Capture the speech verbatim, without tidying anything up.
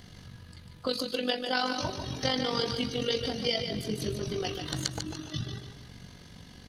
Con su primer trabajo, ganó el título de candidata en ciencias matemáticas.